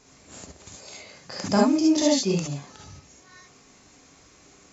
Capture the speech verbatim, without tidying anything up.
когда у меня день рождения?